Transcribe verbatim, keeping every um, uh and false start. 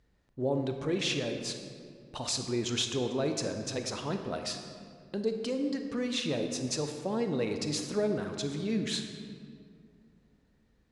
One depreciates, possibly is restored later and takes a high place, and again depreciates until finally it is thrown out of use.